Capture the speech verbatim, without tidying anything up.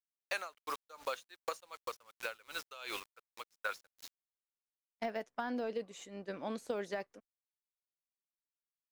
en alt gruptan başlayıp basamak basamak ilerlemeniz daha iyi olur katılmak isterseniz. Evet, ben de öyle düşündüm. Onu soracaktım.